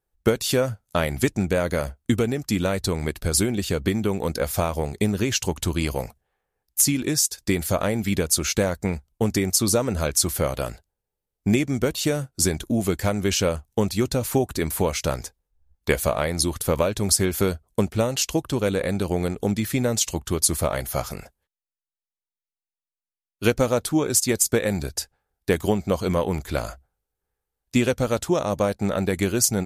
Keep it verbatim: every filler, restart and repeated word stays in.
Böttcher, ein Wittenberger, übernimmt die Leitung mit persönlicher Bindung und Erfahrung in Restrukturierung. Ziel ist, den Verein wieder zu stärken und den Zusammenhalt zu fördern. Neben Böttcher sind Uwe Kannwischer und Jutta Vogt im Vorstand. Der Verein sucht Verwaltungshilfe und plant strukturelle Änderungen, um die Finanzstruktur zu vereinfachen. Reparatur ist jetzt beendet, der Grund noch immer unklar. Die Reparaturarbeiten an der gerissenen